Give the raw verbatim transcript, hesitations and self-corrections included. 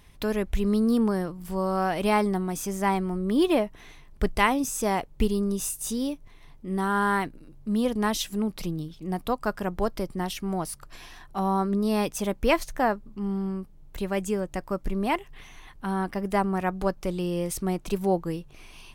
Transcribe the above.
которые применимы в реальном осязаемом мире, пытаемся перенести на мир наш внутренний, на то, как работает наш мозг. Мне терапевтка приводила такой пример, когда мы работали с моей тревогой.